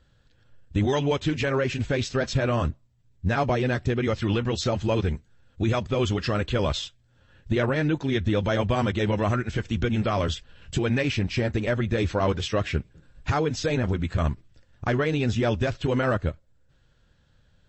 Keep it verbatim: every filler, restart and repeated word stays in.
The World War Two generation faced threats head-on. Now by inactivity or through liberal self-loathing, we help those who are trying to kill us. The Iran nuclear deal by Obama gave over one hundred fifty billion dollars to a nation chanting every day for our destruction. How insane have we become? Iranians yell death to America.